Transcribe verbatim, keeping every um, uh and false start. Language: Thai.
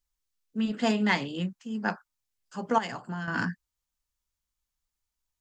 มีเพลงไหนที่แบบเขาปล่อยออกมา